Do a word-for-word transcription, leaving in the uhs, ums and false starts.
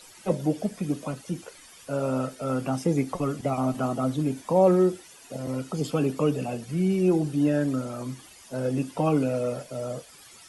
il y a beaucoup plus de pratiques euh, euh, dans ces écoles, dans, dans, dans une école, euh, que ce soit l'école de la vie ou bien euh, euh, l'école euh, euh,